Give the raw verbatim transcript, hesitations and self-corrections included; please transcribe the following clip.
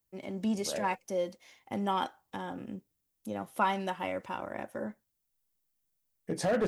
and, and be distracted right. and not, um, you know, find the higher power ever. It's hard to